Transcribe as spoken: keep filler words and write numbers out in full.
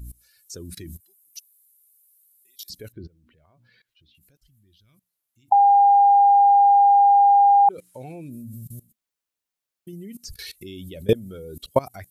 Ça vous fait beaucoup de choses. Et j'espère que ça vous plaira. Je suis Patrick Béja et en minutes, et il y a même trois à